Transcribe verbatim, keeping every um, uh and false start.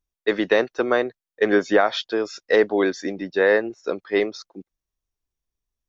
Evidentamein ein ils jasters era buca ils indigens emprems cumplichts.